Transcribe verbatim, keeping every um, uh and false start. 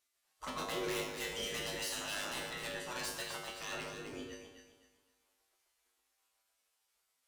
Ovviamente i vetri restano lasciati nelle foreste tropicali delle mine.